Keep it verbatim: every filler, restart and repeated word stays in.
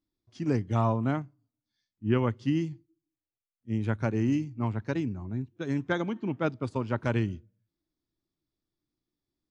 Que legal, né? E eu aqui, em Jacareí, não, Jacareí não, né? A gente pega muito no pé do pessoal de Jacareí.